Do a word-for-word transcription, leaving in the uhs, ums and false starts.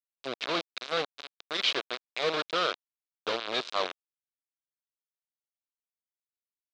Enjoy time, free shipping, and return. Don't miss our